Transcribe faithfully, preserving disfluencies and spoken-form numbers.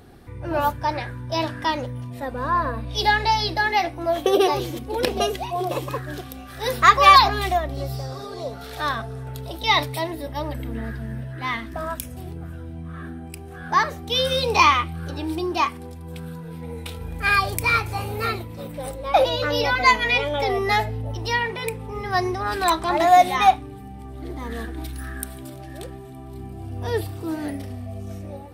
നോക്കാനാ ഇറക്കാന് ഇതോണ്ട് ഇതോണ്ട് ഇറക്കുമ്പോൾ ആ എനിക്ക് ഇറക്കാൻ സുഖം കിട്ടുള്ളൂ സ്റ്റീലിന്റെ ഇരുമ്പിന്റെ ഇതോണ്ട് അങ്ങനെ തിന്ന ഇതോണ്ട് വന്നോളൂ നോക്കാൻ പറ്റില്ല